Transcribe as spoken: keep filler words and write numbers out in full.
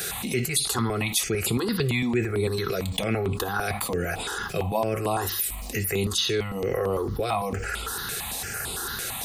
it used to come on each week, and we never knew whether we were going to get like Donald Duck or a, a wildlife adventure or a wild